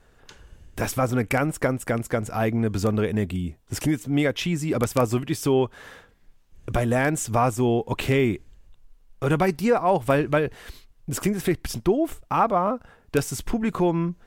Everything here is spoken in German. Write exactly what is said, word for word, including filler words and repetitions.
Das war so eine ganz, ganz, ganz, ganz eigene, besondere Energie. Das klingt jetzt mega cheesy, aber es war so wirklich so, bei Lance war so, okay, oder bei dir auch, weil, weil, das klingt jetzt vielleicht ein bisschen doof, aber dass das Publikum